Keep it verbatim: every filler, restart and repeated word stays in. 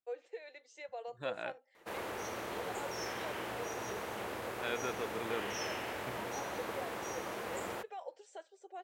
LoL'de öyle bir şey var. Hatta sen Evet evet hatırlıyorum. Ben otur saçma sapan